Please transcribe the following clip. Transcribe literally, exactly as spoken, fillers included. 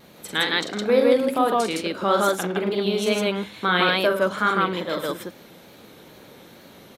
tonight, which I'm really looking forward to because I'm going to be using my vocal harmony pedal for